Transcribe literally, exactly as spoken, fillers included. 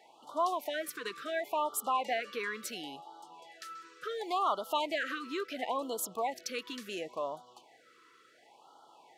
Qualifies for the Carfax buyback guarantee. Call now to find out how you can own this breathtaking vehicle.